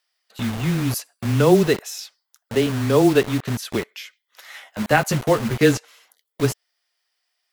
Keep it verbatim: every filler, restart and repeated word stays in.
you use know this. They know that you can switch. And that's important because with